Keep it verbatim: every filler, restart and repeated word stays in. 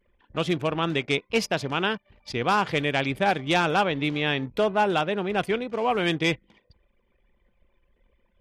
Nos informan de que esta semana se va a generalizar ya la vendimia en toda la denominación y probablemente